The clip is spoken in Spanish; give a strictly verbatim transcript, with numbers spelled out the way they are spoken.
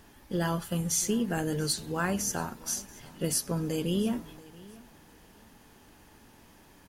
La ofensiva de los White Sox respondería